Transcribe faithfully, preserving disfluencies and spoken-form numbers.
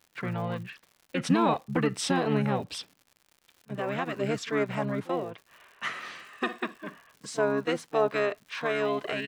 True knowledge. It's not, but it certainly helps. And there we have it, the history of Henry Ford. So this boggart trailed a